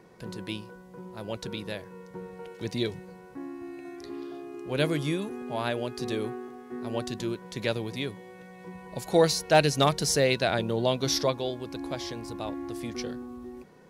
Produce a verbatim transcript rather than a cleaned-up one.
And to be, I want to be there with you. Whatever you or I want to do, I want to do it together with you. Of course, that is not to say that I no longer struggle with the questions about the future.